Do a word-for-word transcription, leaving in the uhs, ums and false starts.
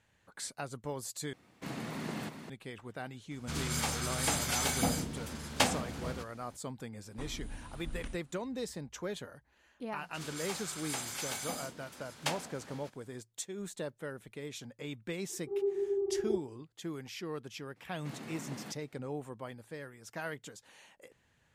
works, as opposed to communicate with any human being relying on algorithms to decide whether or not something is an issue. I mean, they've, they've done this in Twitter. Yeah. And the latest wheeze that, uh, that, that Musk has come up with is two-step verification, a basic tool to ensure that your account isn't taken over by nefarious characters.